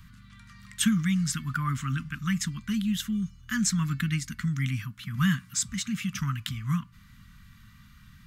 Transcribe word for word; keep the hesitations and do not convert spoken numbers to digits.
Two rings that we'll go over a little bit later what they're used for, and some other goodies that can really help you out, especially if you're trying to gear up.